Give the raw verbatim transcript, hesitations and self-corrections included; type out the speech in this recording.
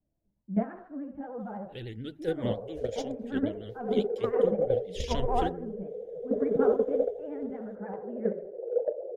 Elle est notamment double championne olympique et double vice-championne.